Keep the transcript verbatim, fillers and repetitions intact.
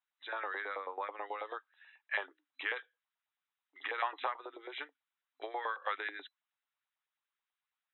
ten or eight out of eleven or whatever, and get get on top of the division, or are they just